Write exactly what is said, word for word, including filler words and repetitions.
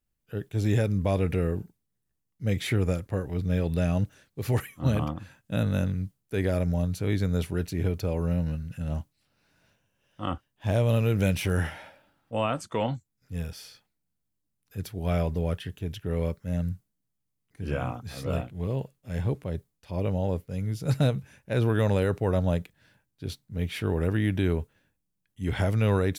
because he hadn't bothered to make sure that part was nailed down before he went. Uh-huh. And then they got him one. So he's in this ritzy hotel room and, you know, huh. having an adventure. Well, that's cool. Yes. It's wild to watch your kids grow up, man. Yeah. It's like, well, I hope I taught him all the things. As we're going to the airport, I'm like, just make sure whatever you do, you have no rights